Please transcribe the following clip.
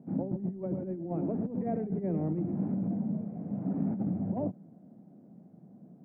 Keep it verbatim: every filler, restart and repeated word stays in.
over U S A one. Let's look at it again, Army.